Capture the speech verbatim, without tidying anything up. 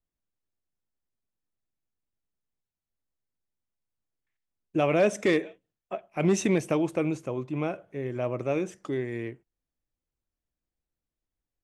La verdad es que a, a mí sí me está gustando esta última. Eh, la verdad es que